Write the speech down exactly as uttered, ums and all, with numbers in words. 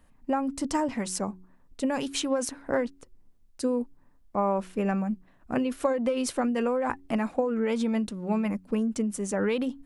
longed to tell her so, to know if she was hurt, to, oh, Philemon, only four days from the Laura and a whole regiment of women acquaintances are ready.